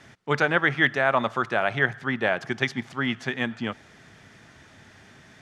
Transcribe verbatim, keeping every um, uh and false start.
which I never hear dad on the first dad. I hear three dads because it takes me three to end, you know.